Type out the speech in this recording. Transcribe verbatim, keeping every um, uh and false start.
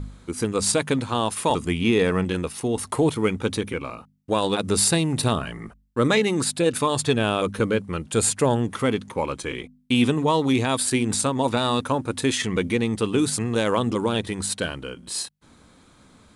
both in the second half of the year and in the fourth quarter in particular, while at the same time remaining steadfast in our commitment to strong credit quality, even while we have seen some of our competition beginning to loosen their underwriting standards.